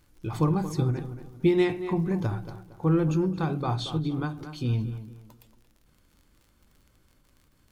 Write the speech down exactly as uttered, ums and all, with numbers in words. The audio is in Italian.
La formazione viene completata con l'aggiunta al basso di Matt Keane.